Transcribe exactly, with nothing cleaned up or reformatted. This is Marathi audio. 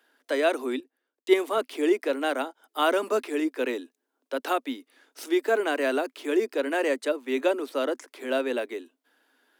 तयार होईल तेव्हा खेळी करणारा आरंभ खेळी करेल, तथापि स्वीकारणाऱ्याला खेळी करणाऱ्याच्या वेगानुसारच खेळावे लागेल.